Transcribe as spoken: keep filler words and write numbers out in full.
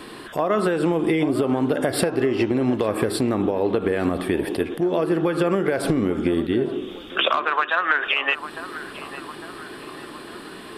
Araz Əzimov eyni zamanda Əsəd rejiminin müdafiəsindən bağlı da bəyanat veribdir. Bu, Azərbaycanın rəsmi mövqeyidir. Azərbaycanın mövqeyini